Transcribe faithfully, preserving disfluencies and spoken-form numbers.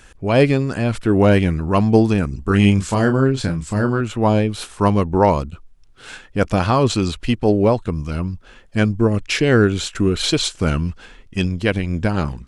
Wagon after wagon rumbled in, bringing farmers and farmers' wives from abroad. At the houses people welcomed them and brought chairs to assist them in getting down.